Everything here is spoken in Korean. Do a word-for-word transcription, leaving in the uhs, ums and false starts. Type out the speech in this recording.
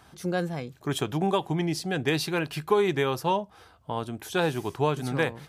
중간 사이. 그렇죠. 누군가 고민이 있으면 내 시간을 기꺼이 내어서 어, 좀 투자해주고 도와주는데 그렇죠.